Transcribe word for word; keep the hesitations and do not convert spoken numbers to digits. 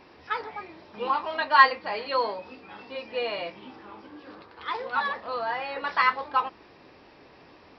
Kung akong nagalit sa iyo, sige. Kung ako, oh, ay matakot ka.